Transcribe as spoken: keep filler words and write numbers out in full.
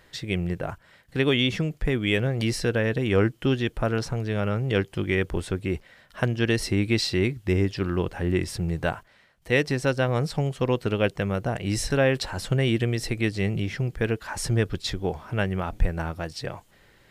식입니다. 그리고 이 흉패 위에는 이스라엘의 열두 지파를 상징하는 열두 개의 보석이 한 줄에 세 개씩 네 줄로 달려 있습니다. 대제사장은 성소로 들어갈 때마다 이스라엘 자손의 이름이 새겨진 이 흉패를 가슴에 붙이고 하나님 앞에 나아가죠.